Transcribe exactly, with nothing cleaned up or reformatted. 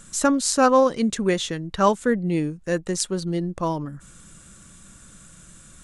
Some subtle intuition, Telford knew that this was Min Palmer.